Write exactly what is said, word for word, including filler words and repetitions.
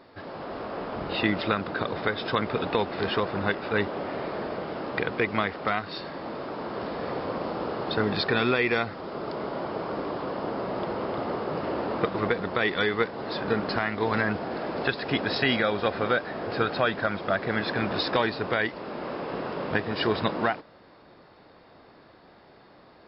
Huge lump of cuttlefish, try and put the dogfish off and hopefully get a big mouth bass. So we're just going to later put with a bit of the bait over it so it doesn't tangle, and then just to keep the seagulls off of it until the tide comes back in, we're just going to disguise the bait, making sure it's not wrapped.